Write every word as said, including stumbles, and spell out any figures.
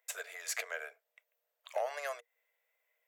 that he has committed. Only on the